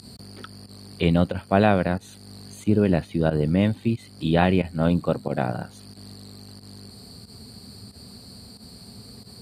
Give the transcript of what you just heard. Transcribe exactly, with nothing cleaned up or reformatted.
En otras palabras, sirve la ciudad de Memphis y áreas no incorporadas.